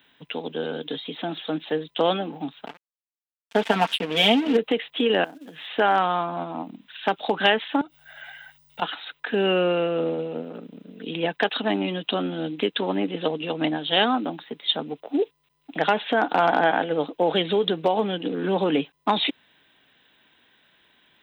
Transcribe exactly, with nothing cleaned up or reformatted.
autour de, de six cent soixante-seize tonnes. Bon, ça, ça, ça marche bien. Le textile, ça, ça progresse parce que il y a quatre-vingt-un tonnes détournées des ordures ménagères, donc c'est déjà beaucoup, grâce à, à, au réseau de bornes de Le Relais. Ensuite,